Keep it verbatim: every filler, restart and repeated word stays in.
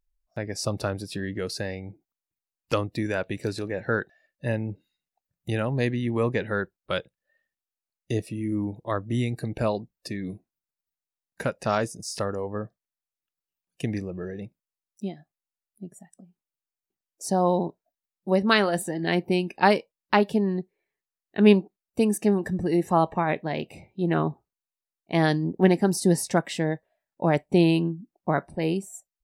I guess sometimes it's your ego saying, don't do that because you'll get hurt. And, you know, maybe you will get hurt, but if you are being compelled to cut ties and start over, it can be liberating. Yeah, exactly. So with my lesson, I think I, I can, I mean, things can completely fall apart, like, you know, and when it comes to a structure or a thing or a place,